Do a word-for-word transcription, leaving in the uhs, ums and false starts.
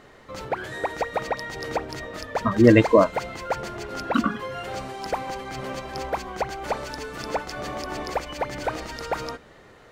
อ๋อเยี่ยเล็กกว่า